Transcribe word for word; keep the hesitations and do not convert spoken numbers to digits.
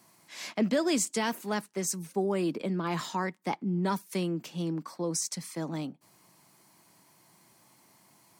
And Billy's death left this void in my heart that nothing came close to filling.